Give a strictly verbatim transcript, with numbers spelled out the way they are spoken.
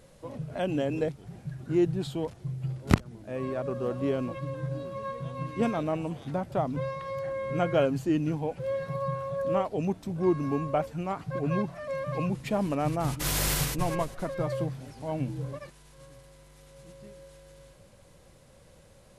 and then ye do so a yadodo no. Yananam that time Nagalam say ni ho na omu too good mum but na omu omu chamana na no makata so on.